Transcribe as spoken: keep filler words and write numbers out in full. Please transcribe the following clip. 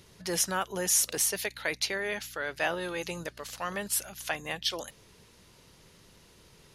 It does not list specific criteria for evaluating the performance of financial